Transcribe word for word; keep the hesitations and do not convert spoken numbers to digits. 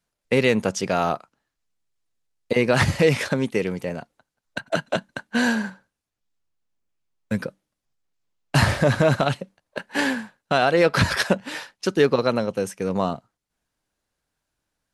エレンたちが映画、映画見てるみたいな。なんかあれ、はい、あれよくわかん、ちょっとよくわかんなかったですけど、ま